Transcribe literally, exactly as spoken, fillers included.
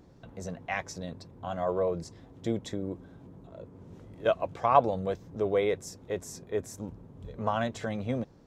is an accident on our roads due to uh, a problem with the way it's it's it's monitoring humans.